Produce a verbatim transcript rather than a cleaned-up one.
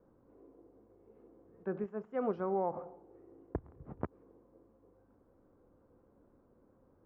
Да ты совсем уже лох.